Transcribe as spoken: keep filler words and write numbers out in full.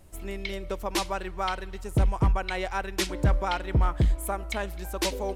Nini ndo fama bari bari ndichizamo amba naye ari ndi muita bari ma sometimes ndisoko